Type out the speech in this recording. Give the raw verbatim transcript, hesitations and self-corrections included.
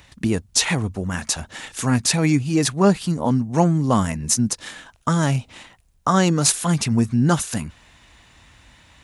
be a terrible matter, for I tell you he is working on wrong lines, and I, I must fight him with nothing.